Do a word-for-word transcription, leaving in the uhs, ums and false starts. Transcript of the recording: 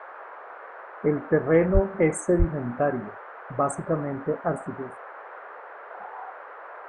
El terreno es sedimentario, básicamente arcilloso.